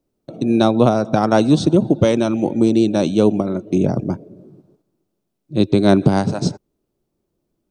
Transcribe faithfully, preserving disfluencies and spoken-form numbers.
Innallaha ta'ala yuslihu bainal mu'minina yaumal qiyamah. Dengan bahasa